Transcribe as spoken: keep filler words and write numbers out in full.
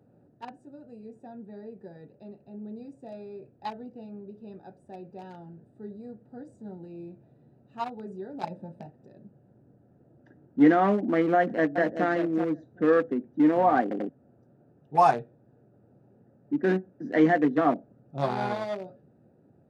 Absolutely, you sound very good. And and when you say everything became upside down, for you personally, how was your life affected? You know, my life at that time was perfect. You know why? Why? Because I had a job. Oh, Oh,